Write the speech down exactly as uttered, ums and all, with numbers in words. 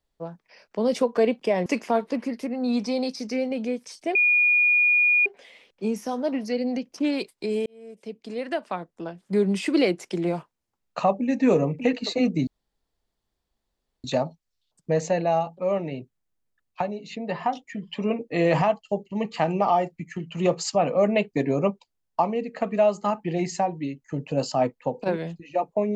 Bana çok garip gelmişti. Farklı kültürün yiyeceğini, içeceğini geçtim. İnsanlar üzerindeki, eee, tepkileri de farklı. Görünüşü bile etkiliyor. Kabul ediyorum. Peki şey diyeceğim. Mesela örneğin hani şimdi her kültürün, e, her toplumun kendine ait bir kültür yapısı var. Örnek veriyorum. Amerika biraz daha bireysel bir kültüre sahip toplum. Tabii. İşte Japonya